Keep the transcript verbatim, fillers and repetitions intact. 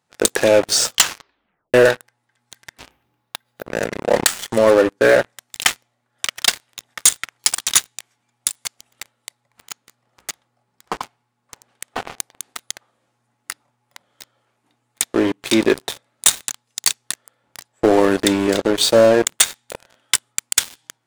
the tabs there, and then one more right there. Repeat it for the other side.